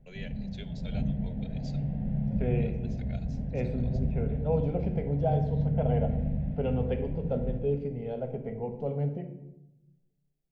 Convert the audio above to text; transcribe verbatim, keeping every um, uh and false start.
por viernes, estuvimos hablando un poco de eso, de dónde Sí, sacás esas eso es muy cosas. chévere. No, yo lo que tengo ya es otra carrera, pero no tengo totalmente definida la que tengo actualmente.